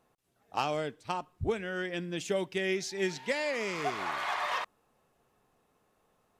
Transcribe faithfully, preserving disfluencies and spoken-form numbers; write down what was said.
Our top winner in the showcase is Gay.